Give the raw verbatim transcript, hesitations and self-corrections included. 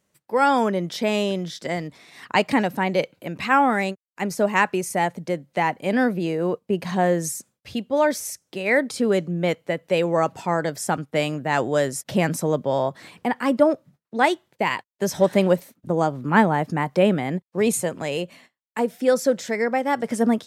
grown and changed, and I kind of find it empowering. I'm so happy Seth did that interview because people are scared to admit that they were a part of something that was cancelable. And I don't like that. This whole thing with the love of my life, Matt Damon, recently, I feel so triggered by that because I'm like,